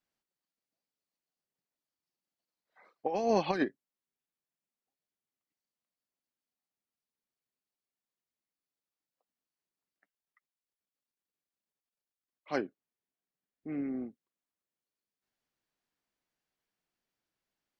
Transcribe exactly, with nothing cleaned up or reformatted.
ああ、はい。はい。うん。